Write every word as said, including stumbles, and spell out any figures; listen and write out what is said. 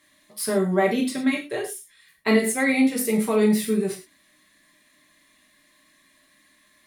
So ready to make this. And it's very interesting following through the